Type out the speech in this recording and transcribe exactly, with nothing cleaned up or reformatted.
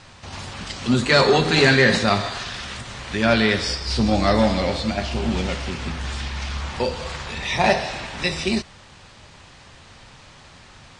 Och nu ska jag återigen läsa det jag har läst så många gånger och som är så oerhört viktigt. Och här, det finns